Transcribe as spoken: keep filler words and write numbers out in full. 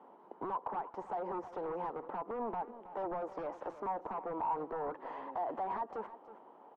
not quite to say, Houston, we have a problem, but there was, yes, a small problem on board. Uh, they had to